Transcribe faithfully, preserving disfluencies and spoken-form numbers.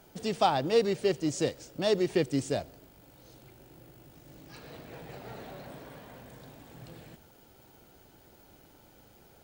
fifty-five, maybe fifty-six, maybe fifty-seven.